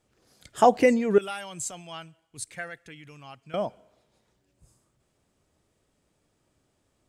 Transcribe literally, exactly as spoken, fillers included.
How can you rely on someone whose character you do not know?